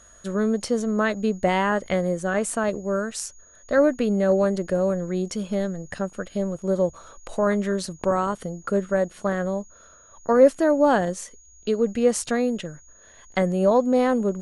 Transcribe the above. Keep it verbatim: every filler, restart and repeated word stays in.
His rheumatism might be bad and his eyesight worse. There would be no one to go and read to him and comfort him with little porringers of broth and good red flannel, or if there was, it would be a stranger, and the old man would